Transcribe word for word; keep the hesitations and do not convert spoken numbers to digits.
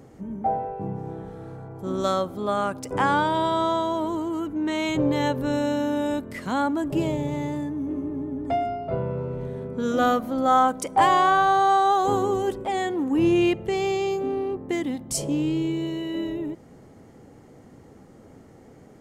Love locked out may never come again. Love locked out and weeping bitter tears.